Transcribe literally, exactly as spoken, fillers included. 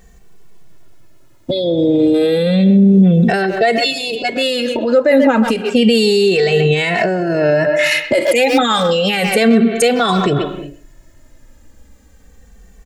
อืมเออก็ดีก็ดีคุณก็เป็นความคิดที่ดีอะไรอย่างเงี้ยเออแต่เจ๊มองอย่างเงี้ยเจ๊เจ๊มองถึง